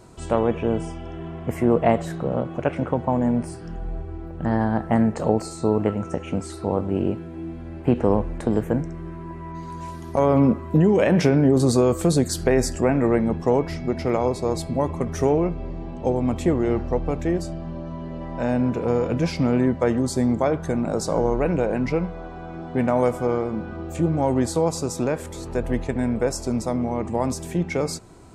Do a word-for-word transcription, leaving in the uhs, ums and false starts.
storages, if you add uh, production components, uh, and also living sections for the people to live in. Our new engine uses a physics-based rendering approach, which allows us more control over material properties. And uh, additionally, by using Vulkan as our render engine, we now have a few more resources left that we can invest in some more advanced features.